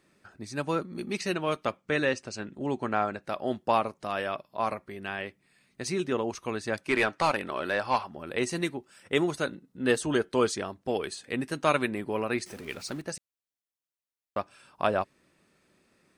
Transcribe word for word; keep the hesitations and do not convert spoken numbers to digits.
Niin siinä voi, miksei ne voi ottaa peleistä sen ulkonäön, että on partaa ja arpi näin, ja silti olla uskollisia kirjan tarinoille ja hahmoille. Ei se niinku, ei muista ne sulje toisiaan pois. Ei niiden tarvitse niinku olla ristiriidassa. Mitä ajaa?